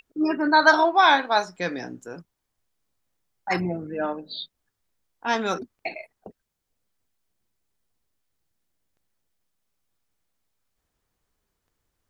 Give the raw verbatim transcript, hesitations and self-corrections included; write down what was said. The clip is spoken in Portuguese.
Tinha tentado a roubar, basicamente. Ai, meu Deus. Ai, meu Deus.